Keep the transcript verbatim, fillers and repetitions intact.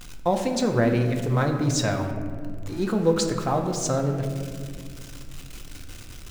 All things are ready, if the mind be so. The eagle looks the cloudless sun in the